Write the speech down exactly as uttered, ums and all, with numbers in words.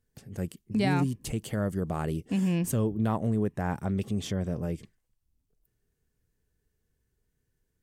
Like yeah. really take care of your body. Mm-hmm. So not only with that, I'm making sure that like